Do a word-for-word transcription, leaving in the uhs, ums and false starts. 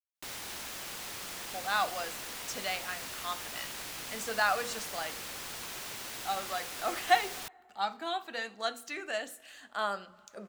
pulled out was, today I am confident. And so that was just like, I was like, okay, I'm confident, let's do this. Um,